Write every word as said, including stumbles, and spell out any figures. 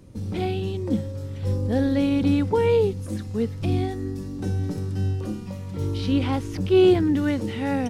Pain, the lady waits within. She has schemed with her